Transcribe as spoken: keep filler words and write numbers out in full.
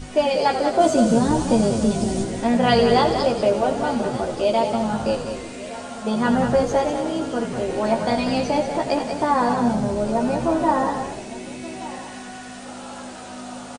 Que la película se hizo antes de Disney. En realidad le pegó el nombre porque era como que déjame pensar en mí porque voy a estar en ese estado donde me voy a mejorar